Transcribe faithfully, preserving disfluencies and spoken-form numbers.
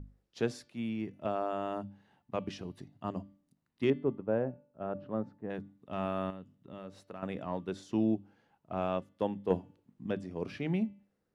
českí uh, Babišovci. Áno. Tieto dve uh, členské uh, uh, strany ALDE sú uh, v tomto medzi horšími.